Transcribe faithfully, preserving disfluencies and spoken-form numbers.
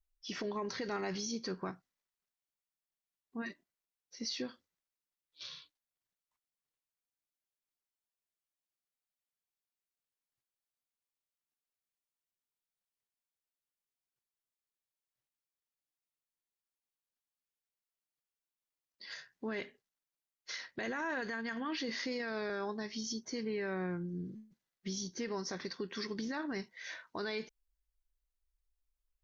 qui font rentrer dans la visite, quoi. Ouais, c'est sûr. Ouais. Ben là, euh, dernièrement, j'ai fait, euh, on a visité les, euh, visité, bon, ça fait trop- toujours bizarre, mais on a été